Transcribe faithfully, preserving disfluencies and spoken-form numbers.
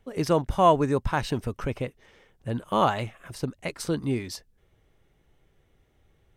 is on par with your passion for cricket, then I have some excellent news.